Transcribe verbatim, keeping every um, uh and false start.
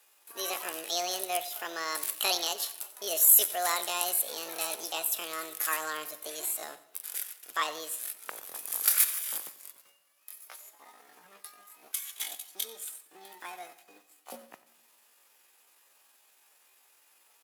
These are from Alien. They're from uh, Cutting Edge. These are super loud guys, and uh, you guys turn on car alarms with these, so buy these. So, how much is this? A piece. I need to buy the piece.